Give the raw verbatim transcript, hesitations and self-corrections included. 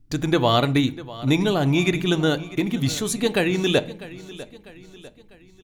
ത്തിന്റെ വാറണ്ടി നിങ്ങൾ അംഗീകരിക്കില്ലെന്ന് എനിക്ക് വിശ്വസിക്കാൻ കഴിയുന്നില്ല.